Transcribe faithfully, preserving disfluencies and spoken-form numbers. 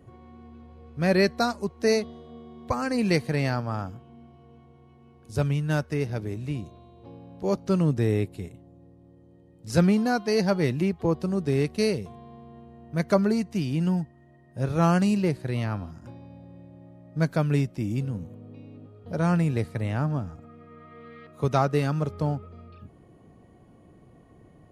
ਮੈਂ ਰੇਤਾਂ ਉੱਤੇ ਪਾਣੀ ਲਿਖ ਰਿਹਾ ਵਾਂ, ਜ਼ਮੀਨਾਂ ਤੇ ਹਵੇਲੀ ਪੁੱਤ ਨੂੰ ਦੇ ਕੇ। ਜ਼ਮੀਨਾਂ ਤੇ ਹਵੇਲੀ ਪੁੱਤ ਨੂੰ ਦੇ ਕੇ ਮੈਂ ਕਮਲੀ ਧੀ ਨੂੰ ਰਾਣੀ ਲਿਖ ਰਿਹਾ ਵਾਂ। ਮੈਂ ਕਮਲੀ ਧੀ ਨੂੰ ਰਾਣੀ ਲਿਖ ਰਿਹਾ ਵਾਂ। ਖੁਦਾ ਦੇ ਅਮਰ ਤੋਂ